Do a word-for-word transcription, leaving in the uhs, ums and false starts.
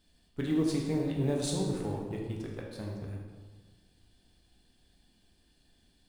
But you will see things that you never saw before, Nikita kept saying to him.